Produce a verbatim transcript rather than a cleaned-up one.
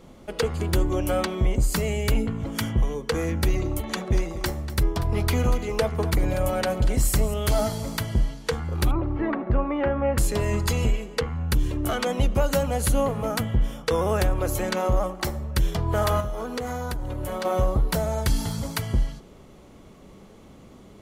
kidogo na misi. Oh baby, baby, nikirudi napokelewa na kisinga. Mtumie message, ananipaga nasoma. Oh ya masela wangu, nawaona, nawaona.